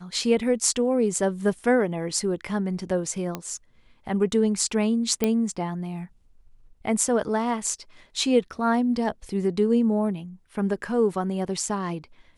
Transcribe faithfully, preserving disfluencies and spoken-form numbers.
She had heard stories of the foreigners who had come into those hills and were doing strange things down there. And so at last she had climbed up through the dewy morning from the cove on the other side